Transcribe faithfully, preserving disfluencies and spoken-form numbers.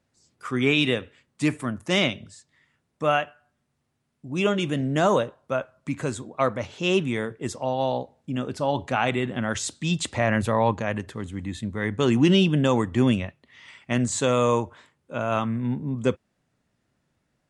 creative, different things. But we don't even know it, but because our behavior is all, you know, it's all guided, and our speech patterns are all guided towards reducing variability. We didn't even know we're doing it. And so um, the